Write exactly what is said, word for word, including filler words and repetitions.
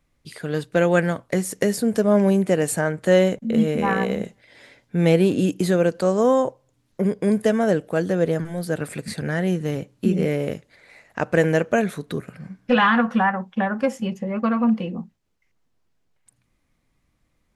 Híjoles, pero bueno, es, es un tema muy interesante, Sí, claro. eh, Mary, y, y sobre todo un, un tema del cual deberíamos de reflexionar y de, y Sí. de aprender para el futuro, ¿no? Claro, claro, claro que sí, estoy de acuerdo contigo.